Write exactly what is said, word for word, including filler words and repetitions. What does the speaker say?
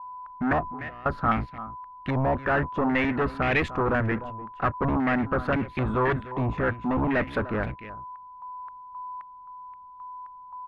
ਮੈਂ ਆਸ ਹਾਂ ਕਿ ਮੈਂ ਕੱਲ ਚੇਨਈ ਦੇ ਸਾਰੇ ਸਟੋਰਾਂ ਵਿੱਚ ਆਪਣੀ ਮਨਪਸੰਦ ਇਜ਼ੋਦ ਟੀ-ਸ਼ਰਟ ਨਹੀਂ ਲੱਭ ਸਕਿਆ।